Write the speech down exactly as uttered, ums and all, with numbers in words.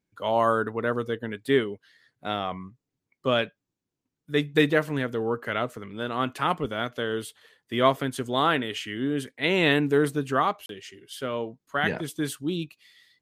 guard, whatever they're going to do. Um, but they they definitely have their work cut out for them. And then on top of that, there's the offensive line issues and there's the drops issue. So practice yeah. this week